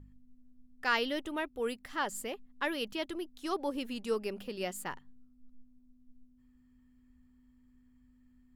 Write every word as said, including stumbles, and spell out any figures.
কাইলৈ তোমাৰ পৰীক্ষা আছে আৰু এতিয়া তুমি কিয় বহি ভিডিঅ' গে'ম খেলি আছা?